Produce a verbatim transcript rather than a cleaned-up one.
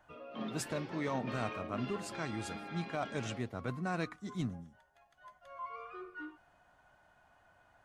Występują Beata Bandurska, Józef Nika, Elżbieta Bednarek i inni.